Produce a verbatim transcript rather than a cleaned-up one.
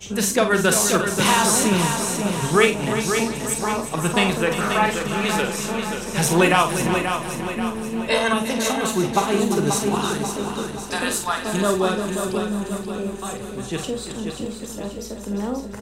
discovered the surpassing greatness of the things that Christ Jesus has laid out. And I think sometimes we buy into this lie. That is like, you know what? It's just, it's just, it's just the milk.